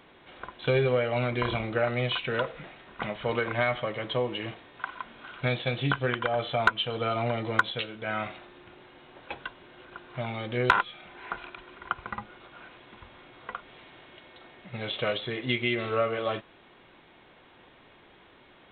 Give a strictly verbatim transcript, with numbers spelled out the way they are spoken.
So either way, what I'm going to do is I'm going to grab me a strip. I'll fold it in half like I told you. And since he's pretty docile and chilled out, I'm going to go and set it down. What I'm going to do is I'm going to start seeing, you can even rub it like